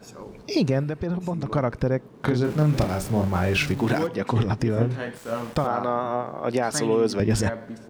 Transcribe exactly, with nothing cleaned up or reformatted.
So. Igen, de például pont a karakterek között nem találsz normális figurát gyakorlatilag. Talán a, a gyászoló özvegy ezen.